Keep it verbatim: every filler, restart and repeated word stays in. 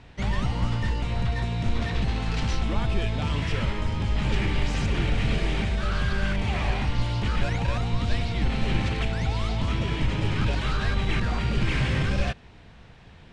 Rocket launcher. Thank you.